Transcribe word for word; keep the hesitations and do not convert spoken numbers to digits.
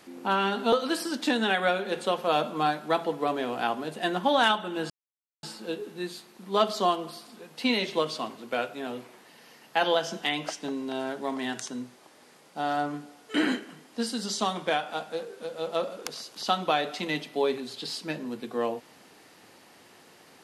Uh, well, this is a tune that I wrote. It's off uh, my Rumpled Romeo album. It's, and the whole album is uh, these love songs, teenage love songs about, you know, adolescent angst and uh, romance. And um, this is a song about uh, uh, uh, uh, sung by a teenage boy who's just smitten with the girl.